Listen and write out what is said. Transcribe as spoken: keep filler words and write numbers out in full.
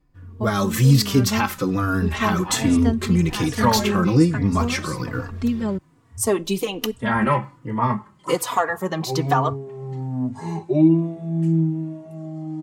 Wow, these kids have to learn how to communicate externally much earlier. So do you think... Yeah, I know. Your mom. It's harder for them to develop?